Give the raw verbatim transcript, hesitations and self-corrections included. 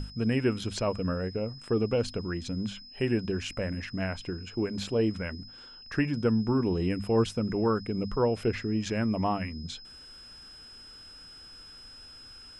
The natives of South America, for the best of reasons, hated their Spanish masters who enslaved them, treated them brutally, and forced them to work in the pearl fisheries and the mines.